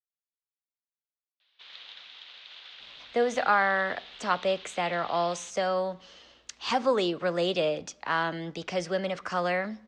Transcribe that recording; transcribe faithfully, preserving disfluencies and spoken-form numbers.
Those are topics that are also heavily related um, because women of color